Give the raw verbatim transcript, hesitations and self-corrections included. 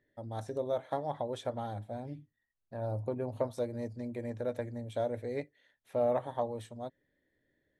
مع سيدي الله يرحمه حوشها معاه، فاهم؟ آه، كل يوم خمسة جنيه، اتنين جنيه، تلاتة جنيه، مش عارف ايه. فراح احوشه معاه.